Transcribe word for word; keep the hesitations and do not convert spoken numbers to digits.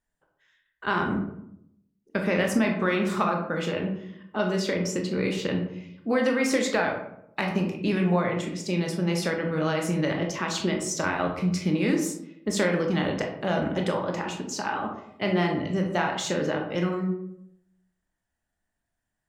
Um, okay, that's my brain fog version of the strange situation. Where the research got, I think, even more interesting is when they started realizing that attachment style continues and started looking at ad- um, adult attachment style. And then that, that shows up in